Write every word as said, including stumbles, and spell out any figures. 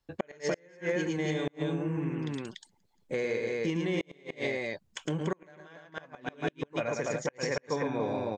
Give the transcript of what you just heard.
parecer tiene un eh, tiene eh, un programa para hacerse parecer como